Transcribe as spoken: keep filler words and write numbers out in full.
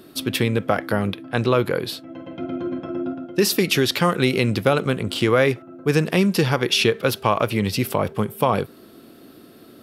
between the background and logos. This feature is currently in development and Q A, with an aim to have it ship as part of Unity five point five.